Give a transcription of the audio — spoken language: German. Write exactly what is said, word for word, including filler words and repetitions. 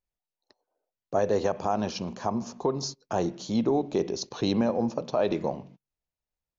Bei der japanischen Kampfkunst Aikido geht es primär um Verteidigung.